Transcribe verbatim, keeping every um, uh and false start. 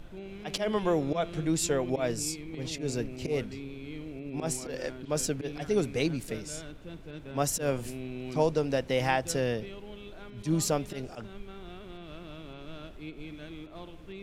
I can't remember what producer it was when she was a kid. Must must have been, I think it was Babyface. Must have told them that they had to do something